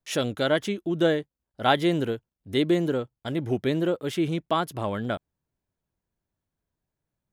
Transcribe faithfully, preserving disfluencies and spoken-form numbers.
शंकराचीं उदय, राजेंद्र, देबेंद्र आनी भूपेंद्र अशीं हीं पांच भावंडां.